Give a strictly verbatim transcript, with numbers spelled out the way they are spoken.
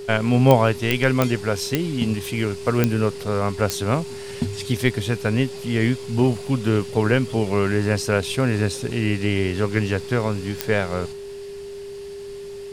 Un mort a été également déplacé, il ne figure pas loin de notre emplacement, ce qui fait que cette année, il y a eu beaucoup de problèmes pour les installations les inst- et les organisateurs ont dû faire